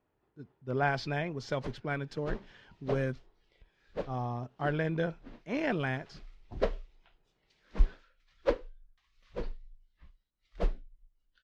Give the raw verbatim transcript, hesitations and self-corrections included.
the, the last name was self-explanatory with uh, Arlinda and Lance.